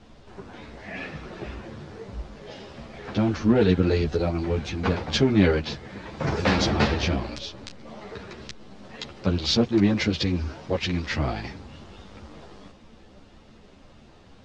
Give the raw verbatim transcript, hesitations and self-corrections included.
Don't really believe that Alan Wood can get too near it against Michael Jones. But it'll certainly be interesting watching him try.